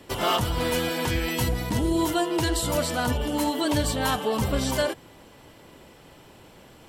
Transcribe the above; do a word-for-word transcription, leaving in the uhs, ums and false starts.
Oeven de soortslaan, oeven de schaap om versterkt.